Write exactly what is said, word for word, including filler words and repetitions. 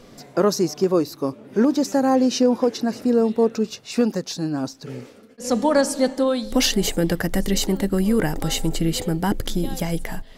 Rosyjskie wojsko. Ludzie starali się choć na chwilę poczuć świąteczny nastrój. Poszliśmy do katedry świętego Jura, poświęciliśmy babki i jajka.